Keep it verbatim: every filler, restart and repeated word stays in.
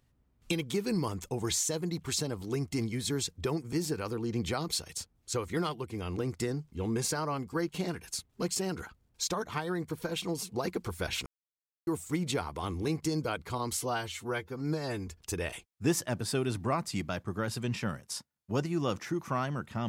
In a given month, over seventy percent of LinkedIn users don't visit other leading job sites. So if you're not looking on LinkedIn, you'll miss out on great candidates like Sandra. Start hiring professionals like a professional. Your free job on linkedin dot com slash recommend today. This episode is brought to you by Progressive Insurance. Whether you love true crime or comedy,